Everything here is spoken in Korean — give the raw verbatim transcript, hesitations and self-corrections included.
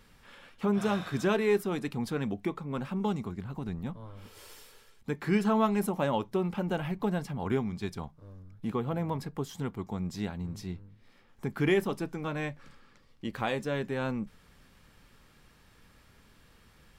현장 그 자리에서 이제 경찰이 목격한 건 한 번이거긴 하거든요. 어. 근데 그 상황에서 과연 어떤 판단을 할 거냐는 참 어려운 문제죠. 어. 이거 현행범 체포 수준을 볼 건지 아닌지. 음. 근데 그래서 어쨌든 간에 이 가해자에 대한